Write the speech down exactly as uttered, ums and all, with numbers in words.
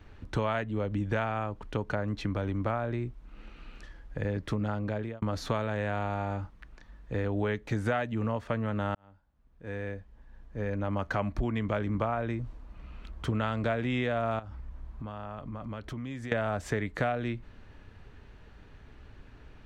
utoaji wa bidhaa kutoka nchi mbalimbali. E, tunaangalia masuala ya e, uwekezaji unaofanywa na e, e, na makampuni mbalimbali. Tunaangalia ma, ma, matumizi ya serikali